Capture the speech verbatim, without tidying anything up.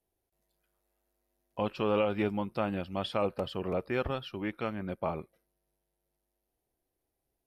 Ocho de las diez montañas más altas sobre la Tierra se ubican en Nepal.